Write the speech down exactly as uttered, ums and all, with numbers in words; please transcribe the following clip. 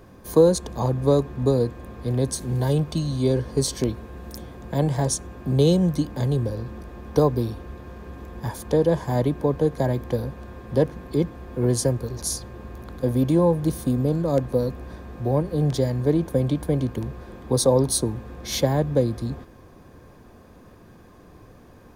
first aardvark birth in its ninety-year history, and has named the animal Dobby after a Harry Potter character that it resembles. A video of the female aardvark born in January twenty twenty-two was also shared by the